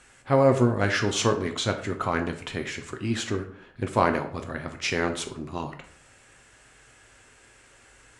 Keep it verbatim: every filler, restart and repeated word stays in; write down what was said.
However, I shall certainly accept your kind invitation for Easter and find out whether I have a chance or not.